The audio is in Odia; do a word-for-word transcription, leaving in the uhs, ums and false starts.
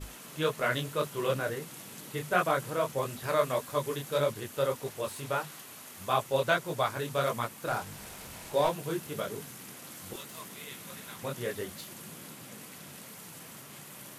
ବନ୍ୟବନ୍ୟ ପ୍ରାଣୀଙ୍କ ତୁଳନାରେ ଚିତାବାଘର ପଞ୍ଝାର ନଖଗୁଡ଼ିକର ଭିତରକୁ ପଶିବା ବା ପଦାକୁ ବାହାରିବାର ମାତ୍ରା କମ୍ ହୋଇଥିବାରୁ ବୋଧହୁଏ ଏପରି ନାମ ଦିଆଯାଇଛି।